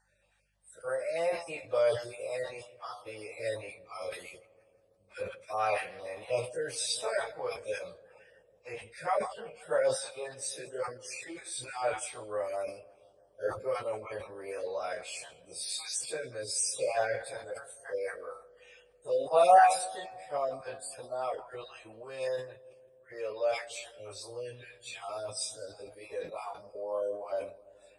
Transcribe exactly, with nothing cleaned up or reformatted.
For anybody, anybody, anybody but Biden. And yet they're stuck with him. The incumbent presidents who don't choose not to run are going to win re-election. The system is stacked in their favor. The last incumbent to not really win re-election was Lyndon Johnson in the Vietnam War when